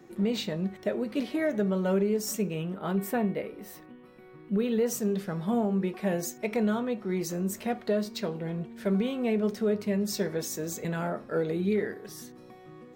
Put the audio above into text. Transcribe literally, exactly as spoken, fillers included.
mission that we could hear the melodious singing on Sundays. We listened from home because economic reasons kept us children from being able to attend services in our early years.